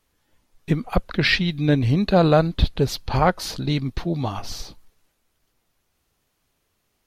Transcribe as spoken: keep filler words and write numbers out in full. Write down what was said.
Im abgeschiedenen Hinterland des Parks leben Pumas.